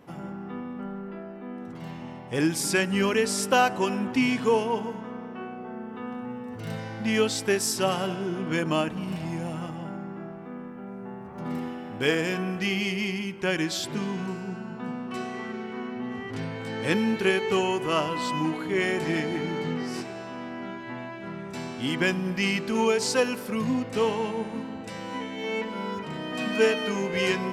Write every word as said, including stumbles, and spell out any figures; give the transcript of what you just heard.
El Señor está contigo. Dios te salve María. Bendita eres tú entre todas mujeres, y bendito es el fruto de tu vientre.